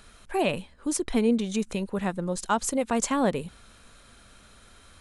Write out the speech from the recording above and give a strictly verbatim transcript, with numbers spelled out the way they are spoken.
Pray, whose opinion did you think would have the most obstinate vitality?